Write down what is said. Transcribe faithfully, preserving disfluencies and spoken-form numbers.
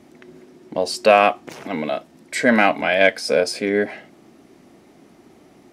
I'll stop. I'm going to trim out my excess here.